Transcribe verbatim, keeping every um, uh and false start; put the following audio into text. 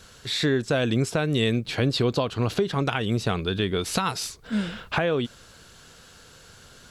是在零三年全球造成了非常大影响的这个 SARS， 嗯，还有